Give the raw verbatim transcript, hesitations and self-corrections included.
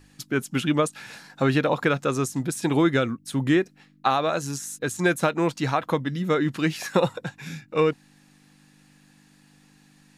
du jetzt beschrieben hast, aber ich hätte auch gedacht, dass es ein bisschen ruhiger zugeht. Aber es, ist, es sind jetzt halt nur noch die Hardcore-Believer übrig. Und